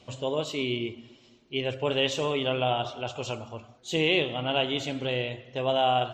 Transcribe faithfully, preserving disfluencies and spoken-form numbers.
todos y, y después de eso irán las, las cosas mejor. Sí, ganar allí siempre te va a dar